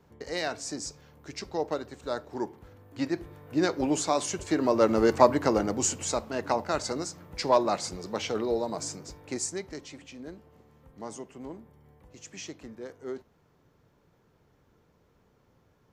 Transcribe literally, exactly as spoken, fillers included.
Eğer siz küçük kooperatifler kurup gidip yine ulusal süt firmalarına ve fabrikalarına bu sütü satmaya kalkarsanız çuvallarsınız, başarılı olamazsınız. Kesinlikle çiftçinin mazotunun hiçbir şekilde